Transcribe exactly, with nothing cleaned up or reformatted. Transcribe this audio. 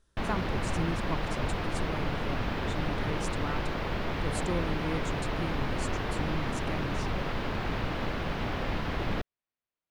Sam puts it in his pocket and took it away with him, she made haste to add, forestalling the urgent appeal of Miss Trotty in his gaze.